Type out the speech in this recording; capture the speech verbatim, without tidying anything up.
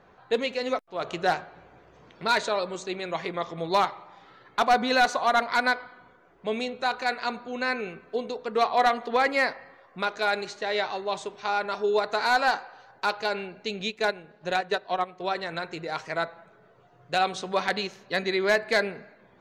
Demikian juga tua kita. Masyaallah muslimin rahimakumullah. Apabila seorang anak memintakan ampunan untuk kedua orang tuanya, maka niscaya Allah Subhanahu wa taala akan tinggikan derajat orang tuanya nanti di akhirat. Dalam sebuah hadis yang diriwayatkan